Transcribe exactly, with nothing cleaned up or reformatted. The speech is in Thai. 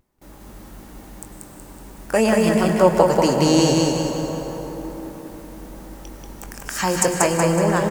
ก็ยังเห็นทำตัวปกติดีใครจะไปไม่รู้ล่ะ